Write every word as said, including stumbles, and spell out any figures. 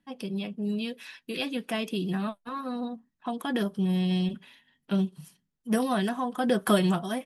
Hay kiểu nhạc như u ét u ca thì nó không có được, ừ, ừ, đúng rồi, nó không có được cởi mở ấy.